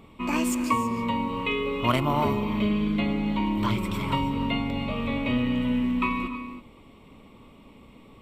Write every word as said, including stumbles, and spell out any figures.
大好き。俺も大好きだよ。